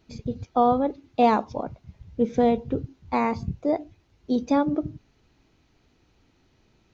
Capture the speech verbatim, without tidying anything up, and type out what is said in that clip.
its own airport, referred to as the Itambu